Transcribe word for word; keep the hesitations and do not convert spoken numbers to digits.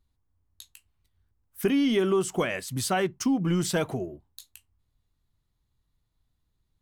Three yellow squares beside two blue circles.